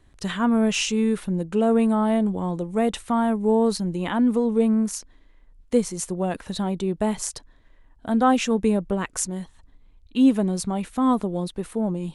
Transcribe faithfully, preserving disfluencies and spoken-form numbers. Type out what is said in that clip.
to hammer a shoe from the glowing iron while the red fire roars and the anvil rings. This is the work that I do best, and I shall be a blacksmith, even as my father was before me.